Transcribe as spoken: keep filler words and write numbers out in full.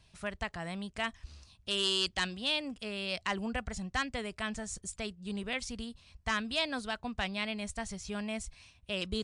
oferta académica. Eh, también eh, algún representante de Kansas State University también nos va a acompañar en estas sesiones eh, virtuales.